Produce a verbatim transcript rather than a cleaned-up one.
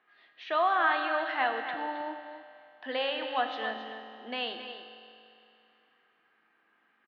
So uh, you have to play what's name.